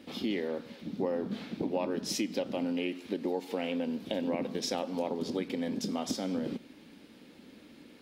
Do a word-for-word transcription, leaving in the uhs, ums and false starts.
here where the water had seeped up underneath the door frame and, and rotted this out, and water was leaking into my sunroom.